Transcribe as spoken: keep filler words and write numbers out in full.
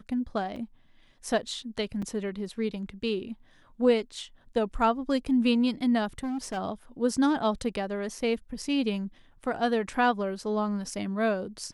and play, such they considered his reading to be, which, though probably convenient enough to himself, was not altogether a safe proceeding for other travellers along the same roads.